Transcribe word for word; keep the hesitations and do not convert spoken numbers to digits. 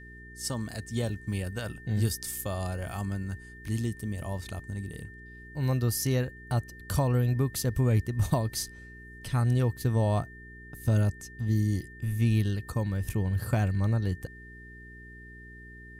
som ett hjälpmedel mm. just för ja, men, bli lite mer avslappnade grejer. Om man då ser att coloring books är på väg tillbaks, kan ju också vara för att vi vill komma ifrån skärmarna lite.